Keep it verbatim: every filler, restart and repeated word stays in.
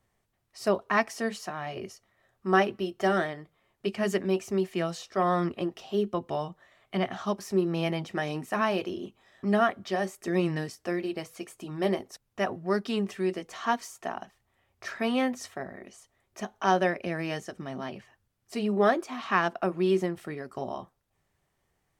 So exercise might be done because it makes me feel strong and capable, and it helps me manage my anxiety, not just during those thirty to sixty minutes. That working through the tough stuff transfers to other areas of my life. So you want to have a reason for your goal.